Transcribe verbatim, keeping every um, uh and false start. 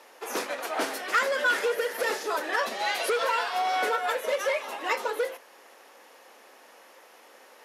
Alle macht, ihr sitzt ja schon, ne? Super, ihr macht alles richtig. Bleibt mal sitzen.